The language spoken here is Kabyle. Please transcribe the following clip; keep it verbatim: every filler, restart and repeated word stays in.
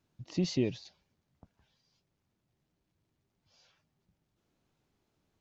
D tissirt.